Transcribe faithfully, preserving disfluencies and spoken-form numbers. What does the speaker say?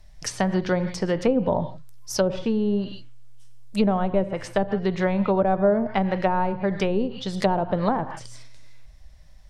extends a drink to the table. So she, you know, I guess accepted the drink or whatever, and the guy, her date, just got up and left.